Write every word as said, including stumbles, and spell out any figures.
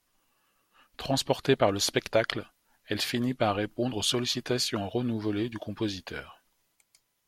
Transportée par le spectacle, elle finit par répondre aux sollicitations renouvelées du compositeur.